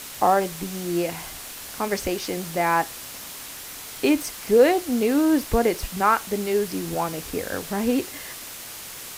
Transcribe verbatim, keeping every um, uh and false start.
are the conversations that it's good news, but it's not the news you want to hear, right?